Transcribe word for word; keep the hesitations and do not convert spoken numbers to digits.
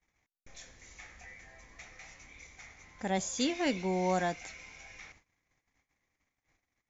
красивый город